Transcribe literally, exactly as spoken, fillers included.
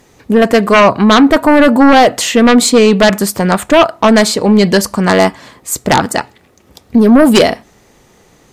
Dlatego mam taką regułę, trzymam się jej bardzo stanowczo, ona się u mnie doskonale sprawdza. Nie mówię,